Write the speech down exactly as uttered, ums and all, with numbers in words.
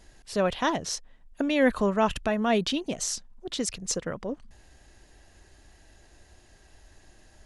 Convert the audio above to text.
So it has, a miracle wrought by my genius, which is considerable.